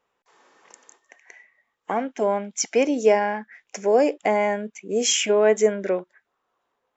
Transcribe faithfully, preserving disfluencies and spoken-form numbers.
Антон, теперь я, твой and, еще один друг.